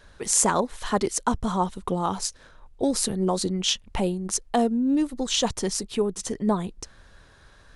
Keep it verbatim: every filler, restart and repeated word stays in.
itself had its upper half of glass, also in lozenge panes. A movable shutter secured it at night.